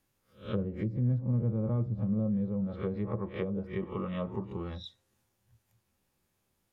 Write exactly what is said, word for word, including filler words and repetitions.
L'edifici, més que una catedral, s'assembla més a una església parroquial d'estil colonial portuguès.